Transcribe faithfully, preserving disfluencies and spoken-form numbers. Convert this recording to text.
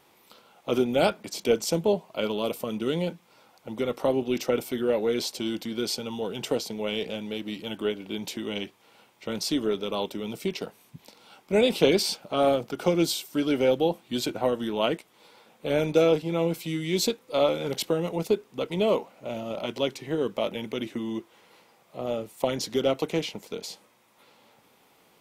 Other than that, it's dead simple. I had a lot of fun doing it. I'm going to probably try to figure out ways to do this in a more interesting way and maybe integrate it into a transceiver that I'll do in the future. But in any case, uh, the code is freely available. Use it however you like. And, uh, you know, if you use it uh, and experiment with it, let me know. Uh, I'd like to hear about anybody who uh, finds a good application for this.